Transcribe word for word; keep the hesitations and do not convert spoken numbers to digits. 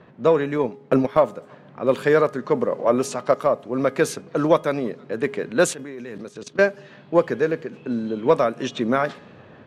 دوري اليوم المحافظة على الخيارات الكبرى وعلى الاستحقاقات والمكاسب الوطنية، هذاك لا سبيل إليه المساس به، وكذلك الوضع الاجتماعي